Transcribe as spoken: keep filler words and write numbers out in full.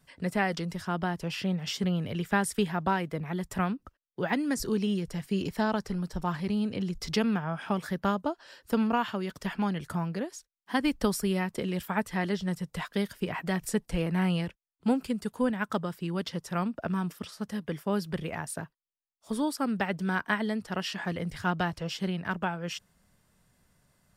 نتائج انتخابات عشرين عشرين اللي فاز فيها بايدن على ترامب، وعن مسؤوليته في إثارة المتظاهرين اللي تجمعوا حول خطابه ثم راحوا يقتحمون الكونغرس. هذه التوصيات اللي رفعتها لجنة التحقيق في أحداث ستة يناير ممكن تكون عقبة في وجه ترامب أمام فرصته بالفوز بالرئاسة، خصوصاً بعد ما أعلن ترشحه لانتخابات عشرين أربعة وعشرين.